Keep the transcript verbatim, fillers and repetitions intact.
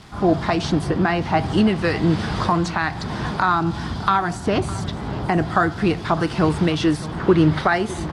For patients that may have had inadvertent contact um, are assessed and appropriate public health measures put in place.